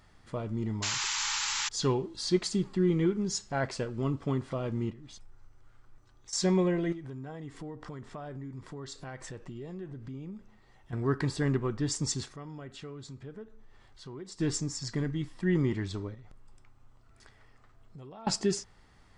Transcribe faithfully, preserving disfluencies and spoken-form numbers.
five meter mark. So sixty-three newtons acts at one point five meters. Similarly, the ninety-four point five newton force acts at the end of the beam, and we're concerned about distances from my chosen pivot, so its distance is going to be three meters away. The last distance